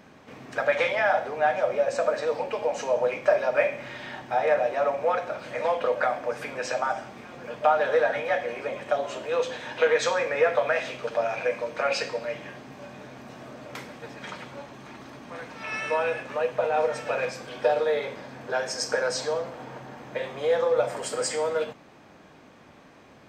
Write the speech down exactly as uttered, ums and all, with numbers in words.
La pequeña de un año había desaparecido junto con su abuelita y la ven, a ella la hallaron muerta en otro campo el fin de semana. El padre de la niña, que vive en Estados Unidos, regresó de inmediato a México para reencontrarse con ella. No hay, no hay palabras para explicarle la desesperación, el miedo, la frustración, el